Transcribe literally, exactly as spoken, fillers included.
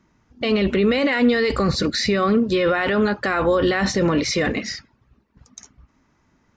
En el primer año de construcción llevaron a cabo las demoliciones.